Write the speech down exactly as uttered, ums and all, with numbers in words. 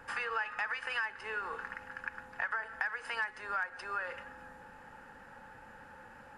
I feel like everything I do, every, everything I do, I do it